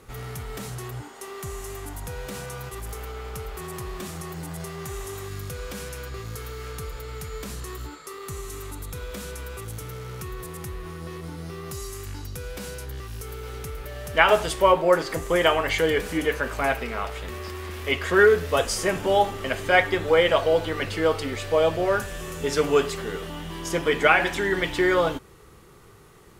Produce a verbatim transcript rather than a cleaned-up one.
Now that the spoil board is complete, I want to show you a few different clamping options. A crude but simple and effective way to hold your material to your spoil board is a wood screw. Simply drive it through your material and